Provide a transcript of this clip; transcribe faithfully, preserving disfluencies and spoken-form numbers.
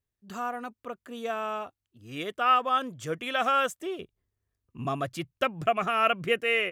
धारणप्रक्रिया एतावान् जटिलः अस्ति, मम चित्तभ्रमः आरभ्यते।